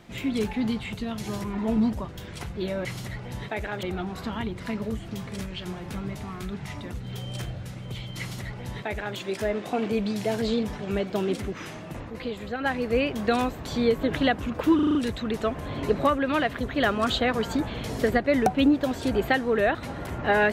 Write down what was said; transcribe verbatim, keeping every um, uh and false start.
Il n'y a que des tuteurs genre un bambou quoi. Et euh, c'est pas grave, et ma Monstera elle est très grosse donc euh, j'aimerais bien mettre un autre tuteur. C'est pas grave, je vais quand même prendre des billes d'argile pour mettre dans mes pots. Ok, je viens d'arriver dans ce qui est friperie la plus cool de tous les temps et probablement la friperie la moins chère aussi. Ça s'appelle le pénitencier des sales voleurs. Euh,